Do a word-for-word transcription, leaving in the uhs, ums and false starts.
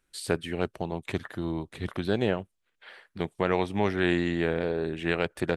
Ça durait pendant quelques quelques années, hein. Donc malheureusement, j'ai euh, j'ai raté la